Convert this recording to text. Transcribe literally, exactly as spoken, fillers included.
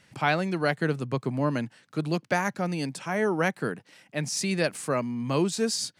Piling the Record of the Book of Mormon could look back on the entire record and see that from Moses